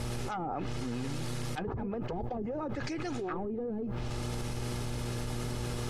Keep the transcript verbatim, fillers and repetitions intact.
อันนี้ทำเหมือนต่อไปเยอะจะคิดนะกูเอาอีกเลย